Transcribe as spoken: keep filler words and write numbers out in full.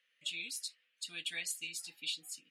introduced to address these deficiencies.